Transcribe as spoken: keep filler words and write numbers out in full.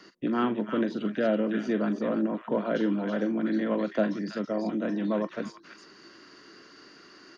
impamvu kuboneza urubyaro bizibanzaho ni uko hari umubare munini w'abatangira izo gahunda nyuma bakazi